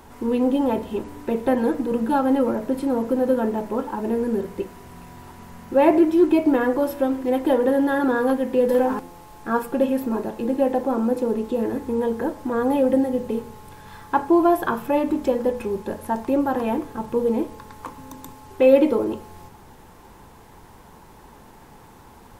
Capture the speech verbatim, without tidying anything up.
winking at him. പെട്ടെന്ന് ദുർഗ അവനെ ഉഴപ്പിച്ചു നോക്കുന്നത് കണ്ടപ്പോൾ അവനങ്ങ് നിർത്തി. Where did you get mangoes from? നിനക്ക് എവിടെ നിന്നാണ് മാങ്ങ കിട്ടിയത്? asked his mother. ഇത് കേട്ടപ്പോൾ അമ്മ ചോദിക്കുകയാണ്, നിങ്ങൾക്ക് മാങ്ങ എവിടെ നിന്ന് കിട്ടി? Appu was afraid to tell the truth. സത്യം പറയാൻ അപ്പുവിന് പേടി തോന്നി.